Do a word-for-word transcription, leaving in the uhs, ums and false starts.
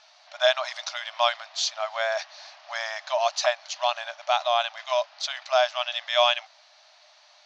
but they're not even including moments, you know, where we've got our tens running at the back line and we've got two players running in behind them.